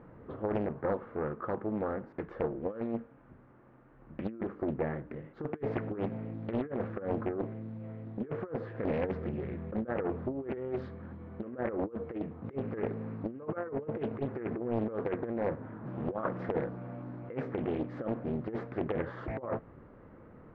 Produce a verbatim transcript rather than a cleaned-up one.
holding a belt for a couple months until one beautifully bad day. So basically, if you're in a friend group, your friends are gonna instigate, no matter who it is, no matter what they think they're, no matter what they think they're doing, no, they're gonna want to instigate something just to get a spark.